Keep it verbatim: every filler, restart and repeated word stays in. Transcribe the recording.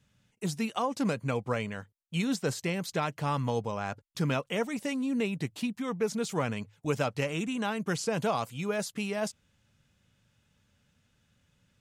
is the ultimate no-brainer. Use the Stamps dot com mobile app to mail everything you need to keep your business running with up to eighty-nine percent off U S P S